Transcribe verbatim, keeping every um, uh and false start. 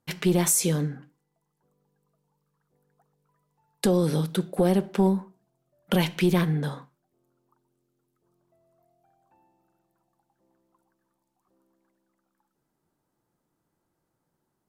respiración. Todo tu cuerpo respirando.